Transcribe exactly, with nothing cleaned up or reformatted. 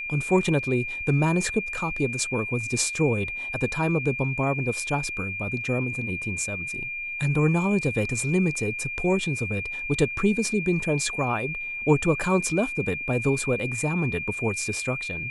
Unfortunately, the manuscript copy of this work was destroyed at the time of the bombardment of Strasbourg by the Germans in eighteen seventy, and our knowledge of it is limited to portions of it which had previously been transcribed or to accounts left of it by those who had examined it before its destruction.